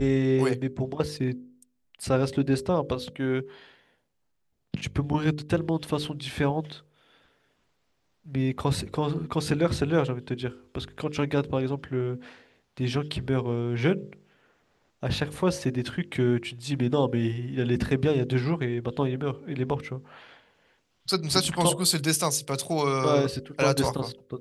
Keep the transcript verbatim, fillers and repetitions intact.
Et, Oui, mais pour moi, c'est, ça reste le destin parce que tu peux mourir de tellement de façons différentes. Mais quand c'est quand, quand c'est l'heure, c'est l'heure, j'ai envie de te dire. Parce que quand tu regardes, par exemple, euh, des gens qui meurent euh, jeunes, à chaque fois, c'est des trucs que tu te dis, mais non, mais il allait très bien il y a deux jours et maintenant il meurt, il est mort, tu vois. ça, ça, C'est tu tout le penses du coup temps. c'est le destin, c'est pas trop Ouais, euh, c'est tout le temps le aléatoire destin, c'est quoi. tout